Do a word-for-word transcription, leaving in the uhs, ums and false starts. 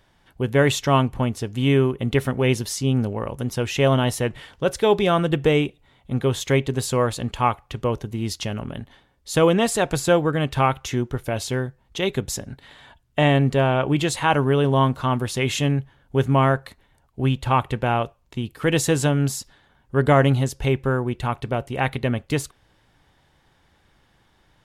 with very strong points of view and different ways of seeing the world. And so Shael and I said, let's go beyond the debate and go straight to the source and talk to both of these gentlemen. So in this episode, we're going to talk to Professor Jacobson. And uh, we just had a really long conversation with Mark. We talked about the criticisms regarding his paper. We talked about the academic discourse.